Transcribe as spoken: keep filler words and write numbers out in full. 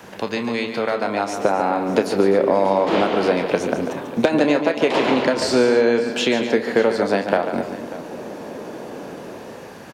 Podejmuje to Rada Miasta, decyduje o wynagrodzeniu prezydenta. Będę miał takie, jakie wynika z przyjętych rozwiązań prawnych.